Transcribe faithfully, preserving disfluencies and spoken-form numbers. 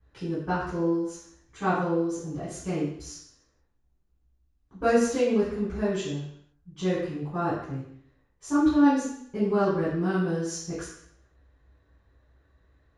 king of battles, travels and escapes, boasting with composure, joking quietly, sometimes in well-bred murmurs, ex